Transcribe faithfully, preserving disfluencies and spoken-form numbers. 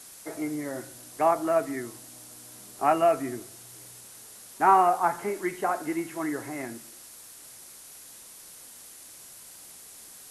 in here. God love you. I love you. Now, I can't reach out and get each one of your hands.